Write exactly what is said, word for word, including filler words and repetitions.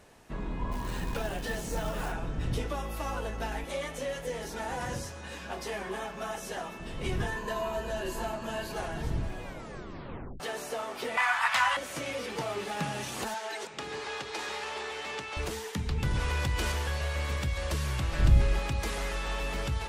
But I just somehow keep on falling back into this mess. I'm tearing up myself, even though I know there's not much left. Just don't care, I gotta see you one last time.